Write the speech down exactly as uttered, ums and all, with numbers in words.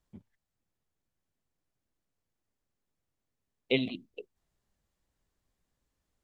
El,